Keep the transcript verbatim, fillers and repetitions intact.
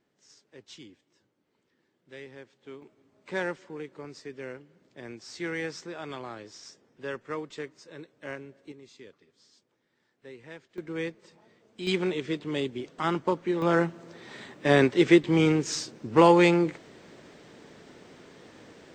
achieved. They have to carefully consider and seriously analyze their projects and, and initiatives. They have to do it even if it may be unpopular and if it means blowing